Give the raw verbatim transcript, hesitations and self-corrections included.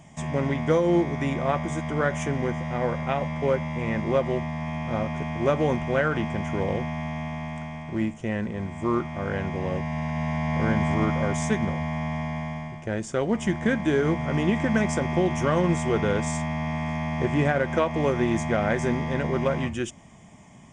When we go the opposite direction with our output and level, uh, level and polarity control, we can invert our envelope or invert our signal. Okay, so what you could do, I mean, you could make some cool drones with this if you had a couple of these guys, and, and it would let you just